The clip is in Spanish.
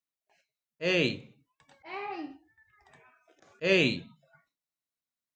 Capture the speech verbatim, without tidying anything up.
Hey, hey,